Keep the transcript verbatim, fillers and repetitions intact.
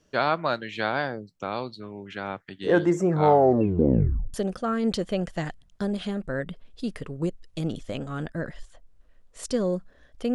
Já, mano, já, e tal, eu já Eu peguei carro. desenrolo. Was inclined to think that, unhampered, he could whip anything on Earth. Still,